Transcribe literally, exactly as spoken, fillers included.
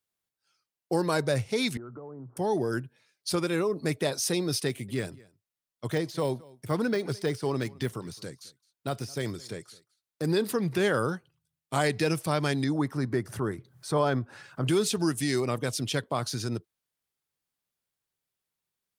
or my behavior going forward so that I don't make that same mistake again. Okay, so if I'm going to make mistakes, I want to make different mistakes, not the same mistakes. And then from there, I identify my new weekly big three. So I'm I'm doing some review, and I've got some check boxes in the